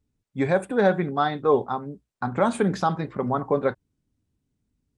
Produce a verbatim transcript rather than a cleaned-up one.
you have to have in mind, oh, I'm I'm transferring something from one contract